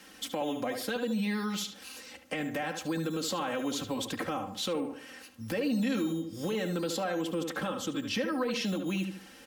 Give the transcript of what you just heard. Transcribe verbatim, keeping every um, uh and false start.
It's followed by seven years, and that's when the Messiah was supposed to come. So they knew when the Messiah was supposed to come. So the generation that we